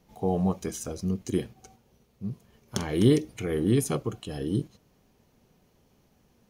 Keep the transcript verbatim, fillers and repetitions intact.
cómo te estás nutriendo. Ahí revisa porque ahí